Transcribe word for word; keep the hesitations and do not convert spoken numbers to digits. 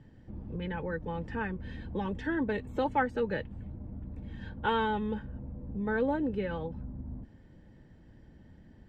may not work long time, long term, but so far so good. Um, Merlon Gill.